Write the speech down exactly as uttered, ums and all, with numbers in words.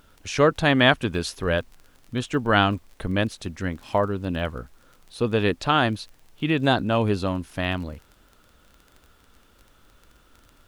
A short time after this threat, Mister Brown commenced to drink harder than ever, so that at times he did not know his own family.